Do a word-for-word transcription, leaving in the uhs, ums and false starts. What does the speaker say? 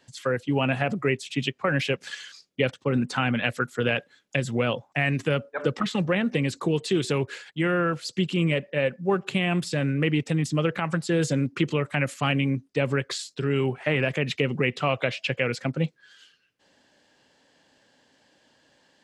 It's for if you want to have a great strategic partnership, you have to put in the time and effort for that as well. And the, yep. the personal brand thing is cool too. So you're speaking at, at WordCamps and maybe attending some other conferences, and people are kind of finding Devrix through, hey, that guy just gave a great talk, I should check out his company.